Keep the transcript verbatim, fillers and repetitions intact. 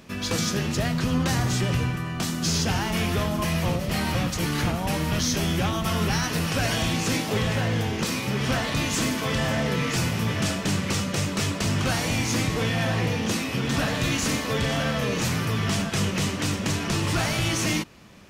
这是天空蓝雪，下一个的红的最后的是要能来的 crazy way crazy way crazy way crazy way crazy